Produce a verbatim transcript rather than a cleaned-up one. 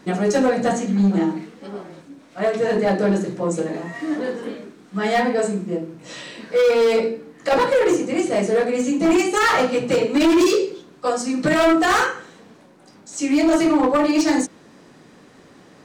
Y aprovechando que está Silvina. Ahora ustedes tienen a todos los sponsors acá. Miami Gossip Girl. Eh, capaz que no les interesa eso. Lo que les interesa es que esté Mary con su impronta, sirviéndose como pone ella en